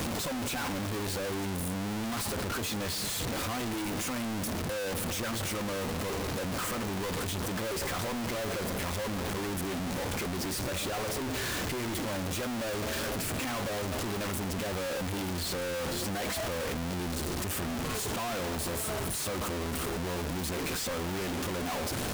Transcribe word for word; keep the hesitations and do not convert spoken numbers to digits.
Tom Chapman, who's a master percussionist, highly trained uh, jazz drummer, but incredible rubbish. The greatest cajon player, the cajon, the Peruvian orchestra is his speciality. Here he's playing djembe, cowbell, pulling everything together, and he's uh, just an expert in these different styles of so-called world music, so really pulling out